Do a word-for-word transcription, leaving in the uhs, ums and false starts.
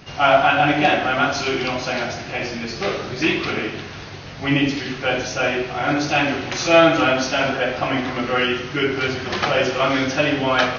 Uh, and, and again, I'm absolutely not saying that's the case in this book, because equally, we need to be prepared to say, I understand your concerns, I understand that they're coming from a very good political place, but I'm going to tell you why